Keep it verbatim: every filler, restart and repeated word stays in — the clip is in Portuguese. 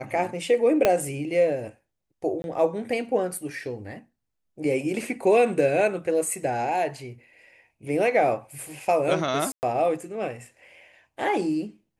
McCartney chegou em Brasília pô, um- algum tempo antes do show, né? E aí ele ficou andando pela cidade, bem legal, f- falando com o Aham. pessoal e tudo mais. Aí.